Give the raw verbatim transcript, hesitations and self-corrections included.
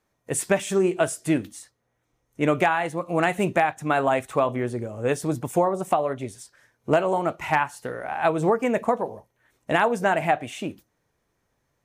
especially us dudes. You know, guys, when I think back to my life twelve years ago, this was before I was a follower of Jesus, let alone a pastor. I was working in the corporate world, and I was not a happy sheep.